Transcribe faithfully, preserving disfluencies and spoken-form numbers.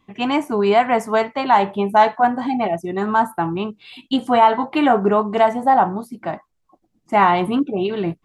tiene su vida resuelta y la de quién sabe cuántas generaciones más también. Y fue algo que logró gracias a la música. O sea, es increíble.